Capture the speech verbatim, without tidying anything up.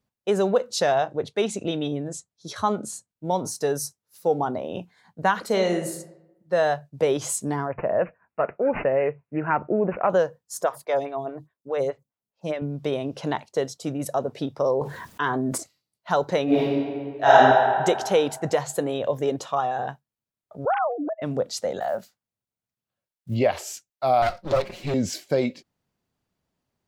is a witcher, which basically means he hunts monsters for money. That is the base narrative. But also you have all this other stuff going on with him being connected to these other people and helping um, dictate the destiny of the entire realm in which they live. Yes, uh, like his fate